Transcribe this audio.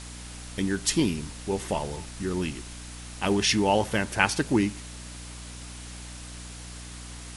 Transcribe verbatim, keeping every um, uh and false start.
and your team will follow your lead. I wish you all a fantastic week.